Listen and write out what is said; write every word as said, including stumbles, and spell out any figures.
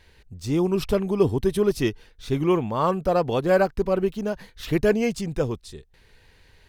যে অনুষ্ঠানগুলো হতে চলেছে সেগুলোর মান তারা বজায় রাখতে পারবে কিনা সেটা নিয়েই চিন্তা হচ্ছে।